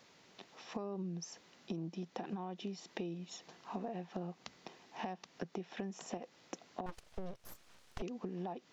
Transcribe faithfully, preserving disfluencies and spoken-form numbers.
Firms in the technology space, however, have a different set of goals they would like